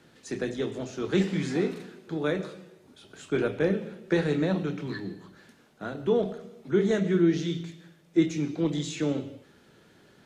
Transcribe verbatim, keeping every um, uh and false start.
c'est-à-dire vont se récuser pour être ce que j'appelle père et mère de toujours. Hein, donc, le lien biologique est une condition